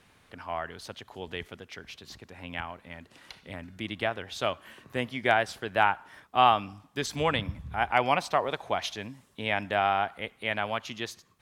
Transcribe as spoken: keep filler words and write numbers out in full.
and hard. It was such a cool day for the church to just get to hang out and and be together. So thank you guys for that. Um, this morning, I, I want to start with a question, and uh, and I want you just